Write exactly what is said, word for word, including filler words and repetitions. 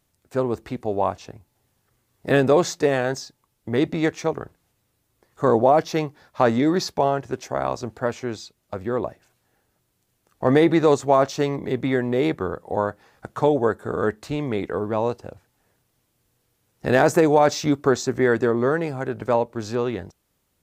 filled with people watching. And in those stands may be your children who are watching how you respond to the trials and pressures of your life. Or maybe those watching may be your neighbor or a coworker or a teammate or a relative. And as they watch you persevere, they're learning how to develop resilience